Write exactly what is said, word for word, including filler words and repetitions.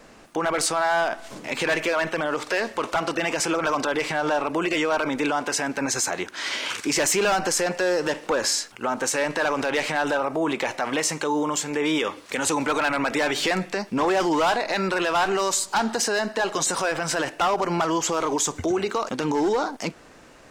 por una persona jerárquicamente menor a usted, por tanto tiene que hacerlo con la Contraloría General de la República y yo voy a remitir los antecedentes necesarios. Y si así los antecedentes después, los antecedentes de la Contraloría General de la República establecen que hubo un uso indebido, que no se cumplió con la normativa vigente, no voy a dudar en relevar los antecedentes al Consejo de Defensa del Estado por un mal uso de recursos públicos. No tengo duda en